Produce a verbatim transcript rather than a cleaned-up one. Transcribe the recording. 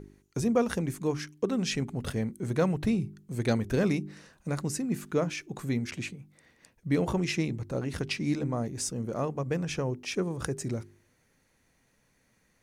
אז אם בא לכם לפגוש עוד אנשים כמותכם, וגם אותי וגם את רלי, אנחנו עושים מפגש עוקבים שלישי. ביום חמישי, בתאריך התשיעי למאי עשרים וארבע, בין השעות שבע וחצי ל...